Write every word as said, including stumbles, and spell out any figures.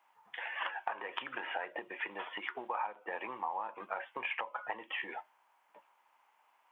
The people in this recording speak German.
An der Giebelseite befindet sich oberhalb der Ringmauer im ersten Stock eine Tür.